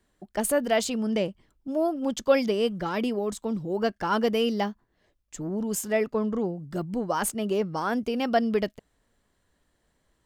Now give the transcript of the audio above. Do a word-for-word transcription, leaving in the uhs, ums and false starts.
ಕಸದ್ ರಾಶಿ ಮುಂದೆ ಮೂಗ್ ಮುಚ್ಕೊಳ್ದೇ ಗಾಡಿ ಓಡ್ಸ್ಕೊಂಡ್ ಹೋಗಕ್ಕಾಗದೇ ಇಲ್ಲ. ಚೂರ್ ಉಸ್ರೆಳ್ಕೊಂಡ್ರೂ ಗಬ್ಬು ವಾಸ್ನೆಗೆ ವಾಂತಿನೇ ಬಂದ್ಬಿಡತ್ತೆ.